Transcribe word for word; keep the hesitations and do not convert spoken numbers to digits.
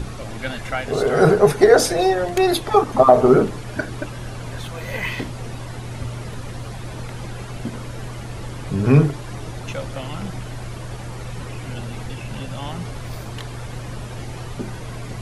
But we're gonna try to start. Eu fiquei assim, meio espantado, viu? Mm-hmm. Choke on.